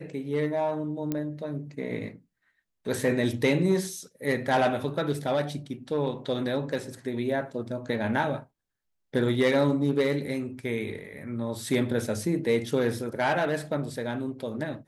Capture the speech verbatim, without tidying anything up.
que llega un momento en que, pues en el tenis, eh, a lo mejor cuando estaba chiquito, torneo que se escribía, torneo que ganaba, pero llega a un nivel en que no siempre es así. De hecho, es rara vez cuando se gana un torneo.